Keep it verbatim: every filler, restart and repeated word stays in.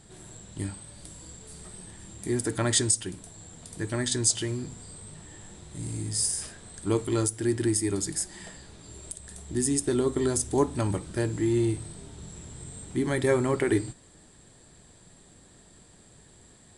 Yeah, here's the connection string. The connection string is localhost three three zero six. This is the localhost port number that we we might have noted it.